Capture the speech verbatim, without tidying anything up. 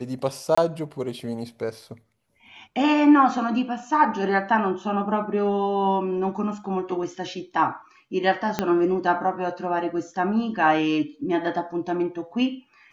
Sei di passaggio oppure ci vieni spesso? Eh no, sono di passaggio, in realtà non sono proprio, non conosco molto questa città. In realtà sono venuta proprio a trovare questa amica e mi ha dato appuntamento qui